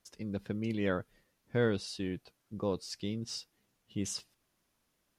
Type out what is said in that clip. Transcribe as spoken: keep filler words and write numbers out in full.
In the familiar hirsute goatskins, his